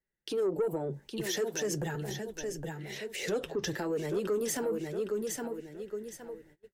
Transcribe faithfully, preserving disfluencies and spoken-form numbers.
Kinął głową i wszedł przez bramę. W środku czekały na niego niesamowite